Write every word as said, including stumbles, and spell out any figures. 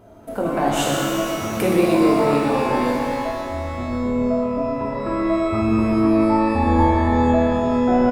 Compassion can really go a way long way.